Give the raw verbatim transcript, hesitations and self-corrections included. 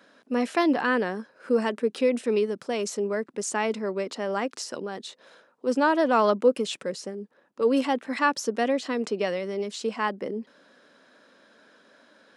My friend Anna, who had procured for me the place and work beside her which I liked so much, was not at all a bookish person, but we had perhaps a better time together than if she had been.